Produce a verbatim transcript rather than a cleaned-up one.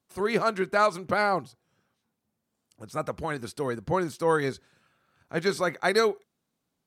three hundred thousand pounds. That's not the point of the story. The point of the story is I just like, I know